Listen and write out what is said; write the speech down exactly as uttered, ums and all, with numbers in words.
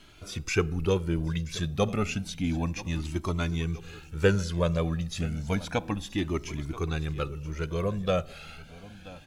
przebudowy ulicy Dobroszyckiej łącznie z wykonaniem węzła na ulicy Wojska Polskiego, czyli wykonaniem bardzo dużego ronda.